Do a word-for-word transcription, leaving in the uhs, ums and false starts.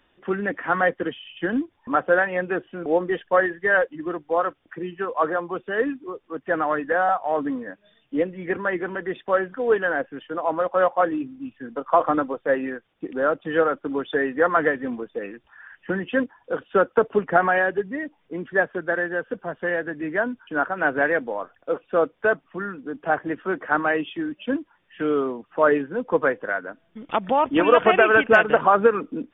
pulni kamaytirish uchun, masalan, endi siz o'n besh foizga yugurib borib kredit olgan bo'lsangiz, o'tgan oyda oldingi, endi yigirma yigirma besh foizga o'ylanasiz, shuni olmay qo'ya qolaysiz deysiz. Bir korxona bo'lsangiz, yoki tijoratchi bo'lsangiz, yoki magazin bo'lsangiz. Shuning uchun iqtisodda pul kamayadi-da, inflyatsiya darajasi pasayadi degan shunaqa nazariya bor. Iqtisodda pul taklifi kamayishi uchun shu foizni ko'paytiradi. Yevropa davlatlarida hozir